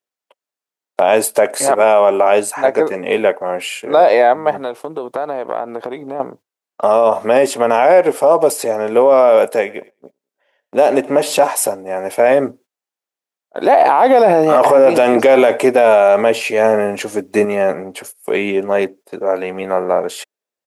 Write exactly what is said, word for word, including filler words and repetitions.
عايز تاكسي يعني بقى ولا عايز حاجة كده... تنقلك؟ مش لا يا عم، احنا الفندق بتاعنا هيبقى عند خليج نعمة. اه ماشي، ما انا عارف. اه بس يعني اللي هو تج... لا نتمشى احسن يعني، فاهم؟ لا عجلة ناخدها دنجلة كده ماشي يعني، نشوف الدنيا، نشوف ايه نايت على اليمين ولا على الشمال.